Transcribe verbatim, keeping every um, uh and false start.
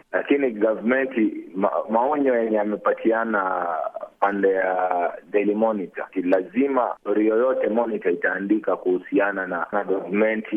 lakini government ma, maonyo yenye amepatiana pande ya Daily Monitor, lazima story yoyote Monitor itaandika kuhusiana na, na government